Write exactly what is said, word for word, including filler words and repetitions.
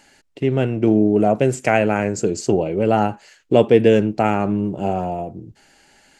ที่มันดูแล้วเป็นสกายไลน์สวยๆเวลาเราไปเดินตามเอ่อ